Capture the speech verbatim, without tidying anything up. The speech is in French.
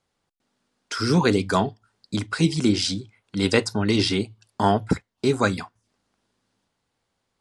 Toujours élégant, il privilégie les vêtements légers, amples et voyants.